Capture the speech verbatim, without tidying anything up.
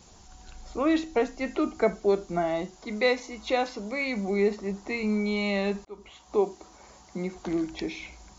Слышь, проститутка потная, тебя сейчас выебу, если ты не топ-стоп не включишь.